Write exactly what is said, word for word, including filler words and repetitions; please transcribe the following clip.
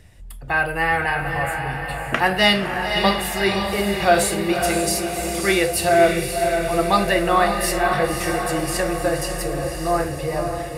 About an hour, an hour and a half a week. And then monthly in-person meetings, three a term, on a Monday night at Holy Trinity, seven thirty till nine p m